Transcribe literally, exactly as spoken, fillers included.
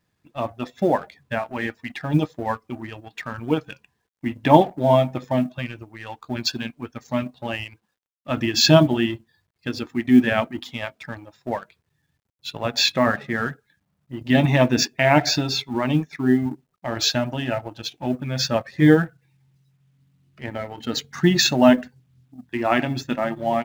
of the fork. That way, if we turn the fork, the wheel will turn with it. We don't want the front plane of the wheel coincident with the front plane of the assembly, because if we do that, we can't turn the fork. So let's start here. We again have this axis running through our assembly. I will just open this up here, and I will just pre-select the items that I want